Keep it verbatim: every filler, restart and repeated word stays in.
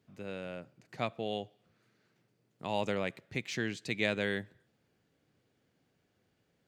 the, the couple, all their like pictures together.